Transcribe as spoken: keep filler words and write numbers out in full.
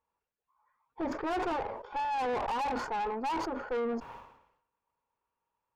His grandparent, Carol Artisan, was also famous